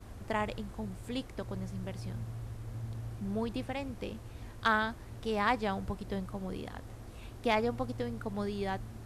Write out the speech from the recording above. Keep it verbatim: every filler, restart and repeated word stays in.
entrar en conflicto con esa inversión. Muy diferente a que haya un poquito de incomodidad. Que haya un poquito de incomodidad